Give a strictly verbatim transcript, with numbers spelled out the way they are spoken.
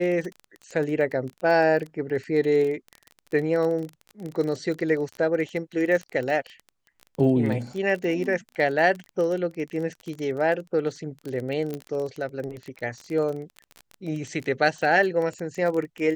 salir a acampar, que prefiere... Tenía un, un conocido que le gustaba, por ejemplo, ir a escalar. Uy, Imagínate ir a escalar todo lo que tienes que llevar, todos los implementos, la planificación, y si te pasa algo más encima, porque él